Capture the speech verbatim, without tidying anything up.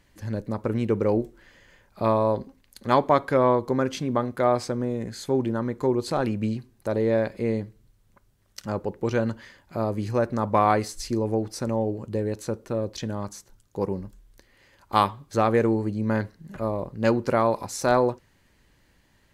hned na první dobrou. Naopak Komerční banka se mi svou dynamikou docela líbí. Tady je i podpořen výhled na buy s cílovou cenou devět set třináct korun. A v závěru vidíme neutral a sell.